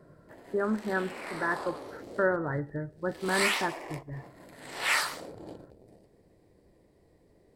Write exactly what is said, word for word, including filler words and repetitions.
Filmham's tobacco fertilizer was manufactured there.